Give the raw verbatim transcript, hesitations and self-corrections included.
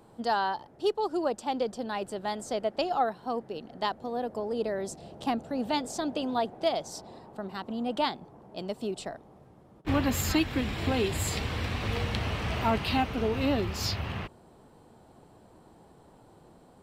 Uh, people who attended tonight's event say that they are hoping that political leaders can prevent something like this from happening again in the future. What a sacred place our capital is.